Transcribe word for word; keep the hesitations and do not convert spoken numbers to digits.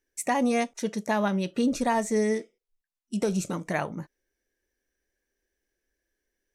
Stanie, przeczytałam je pięć razy i do dziś mam traumę.